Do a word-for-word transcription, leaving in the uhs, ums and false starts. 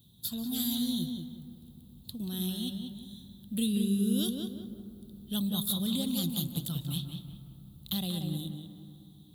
เขาแล้วไงถูกไหมหรือลองบอกเขาว่าเลื่อนงานแต่งไปก่อนไหมอะไรอย่างนี้